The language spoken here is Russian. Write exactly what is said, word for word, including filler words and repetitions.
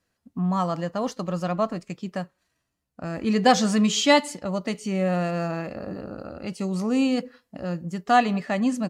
мало для того, чтобы разрабатывать какие-то э, или даже замещать вот эти, э, эти узлы, э, детали, механизмы,